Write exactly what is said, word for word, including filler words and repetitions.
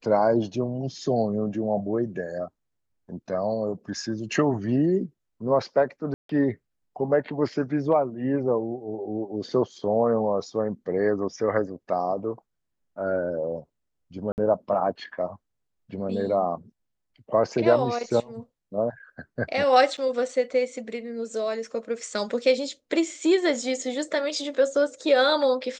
trás de um sonho, de uma boa ideia. Então, eu preciso te ouvir no aspecto de que como é que você visualiza o, o, o seu sonho, a sua empresa, o seu resultado é, de maneira prática, de maneira... Sim. Qual seria é a missão? Ótimo. Né? É ótimo você ter esse brilho nos olhos com a profissão, porque a gente precisa disso, justamente de pessoas que amam o que